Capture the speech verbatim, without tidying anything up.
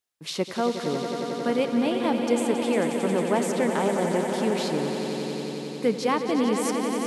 Shikoku, but it may have disappeared from the western island of Kyushu. The Japanese